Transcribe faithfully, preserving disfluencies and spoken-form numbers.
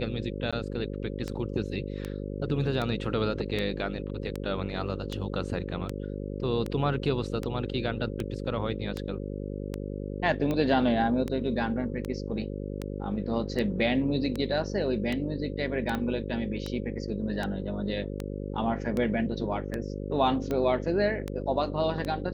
Classical মিউজিকটা আজকাল একটু প্র্যাকটিস করতেছি। তা তুমি তো জানোই ছোটবেলা থেকে গানের প্রতি একটা মানে আলাদা ঝোঁক আছে আর কি আমার। তো তোমার কি অবস্থা? তোমার কি গানটা প্র্যাকটিস করা হয়নি আজকাল? হ্যাঁ, তুমি তো জানোই আমিও তো একটু গান টান প্র্যাকটিস করি। আমি তো হচ্ছে ব্যান্ড মিউজিক যেটা আছে ওই ব্যান্ড মিউজিক টাইপের গানগুলো একটু আমি বেশি প্র্যাকটিস করি। তুমি জানোই যেমন যে আমার ফেভারিট ব্যান্ড হচ্ছে ওয়ারফেজ। তো ওয়ান ওয়ারফেজের অবাক ভালোবাসা গানটা